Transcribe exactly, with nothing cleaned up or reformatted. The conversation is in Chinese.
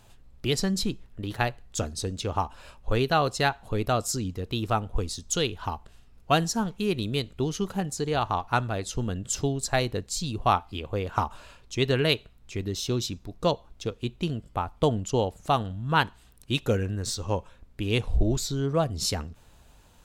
别生气，离开，转身就好。回到家，回到自己的地方会是最好。晚上夜里面读书看资料好，安排出门出差的计划也会好。觉得累，觉得休息不够，就一定把动作放慢。一个人的时候别胡思乱想，